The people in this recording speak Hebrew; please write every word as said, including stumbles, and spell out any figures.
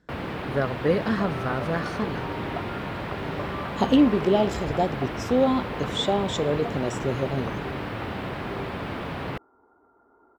והרבה אהבה והכלה. האם בגלל חרדת ביצוע אפשר שלא להיכנס להיריון?